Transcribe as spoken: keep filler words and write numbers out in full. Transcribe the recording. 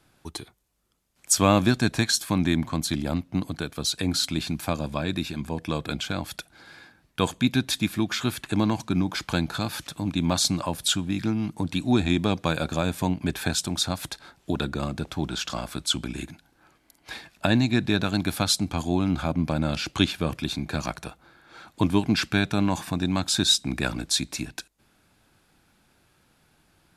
Zwar wird der Text von dem konzilianten und etwas ängstlichen Pfarrer Weidig im Wortlaut entschärft, doch bietet die Flugschrift immer noch genug Sprengkraft, um die Massen aufzuwiegeln und die Urheber bei Ergreifung mit Festungshaft oder gar der Todesstrafe zu belegen. Einige der darin gefassten Parolen haben beinahe sprichwörtlichen Charakter und wurden später noch von den Marxisten gerne zitiert.